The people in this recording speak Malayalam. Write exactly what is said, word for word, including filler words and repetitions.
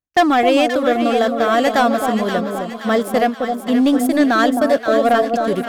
മഴയെ തുടർന്നുള്ള കാലതാമസം മൂലം മത്സരം ഇന്നിംഗ്സിന് നാൽപ്പത് ഓവറാക്കി ചുരുക്കി.